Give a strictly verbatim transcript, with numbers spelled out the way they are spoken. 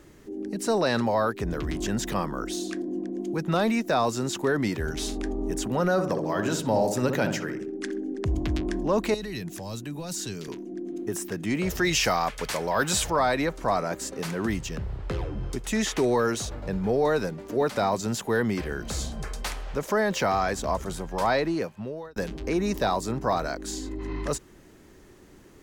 It's a landmark in the region's commerce. With ninety thousand square meters, it's one of the largest malls in the country. Located in Foz do Iguaçu, it's the duty-free shop with the largest variety of products in the region. With two stores and more than four thousand square meters, the franchise offers a variety of more than eighty thousand products.